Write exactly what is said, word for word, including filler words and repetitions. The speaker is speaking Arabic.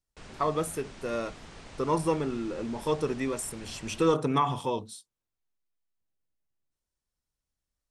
حاول بس ت- تنظم ال- المخاطر دي، بس مش مش تقدر تمنعها خالص.